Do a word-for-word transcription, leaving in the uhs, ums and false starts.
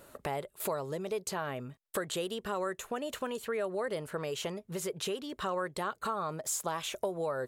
bed for a limited time. For J D Power twenty twenty-three award information, visit j d power dot com slash awards.